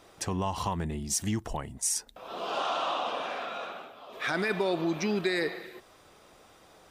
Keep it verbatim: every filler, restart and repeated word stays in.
Ayatollah Khamenei's viewpoints. همه با وجود